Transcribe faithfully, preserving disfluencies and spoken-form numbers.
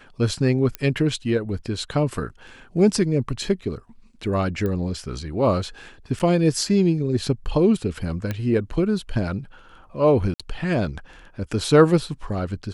listening with interest yet with discomfort, wincing in particular, dry journalist as he was, to find it seemingly supposed of him that he had put his pen, oh, his pen, at the service of private